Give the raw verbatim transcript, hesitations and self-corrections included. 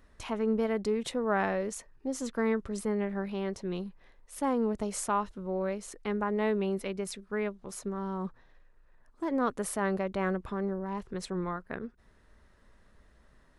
Having bid adieu to Rose, Missus Graham presented her hand to me, saying with a soft voice, and by no means a disagreeable smile, "Let not the sun go down upon your wrath, Mister Markham."